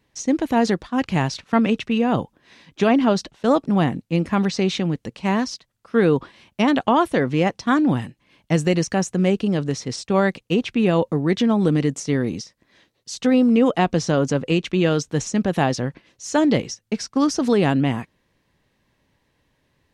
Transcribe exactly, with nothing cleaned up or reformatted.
Sympathizer podcast from H B O. Join host Philip Nguyen in conversation with the cast, crew, and author Viet Thanh Nguyen as they discuss the making of this historic H B O original limited series. Stream new episodes of H B O's The Sympathizer Sundays exclusively on Mac.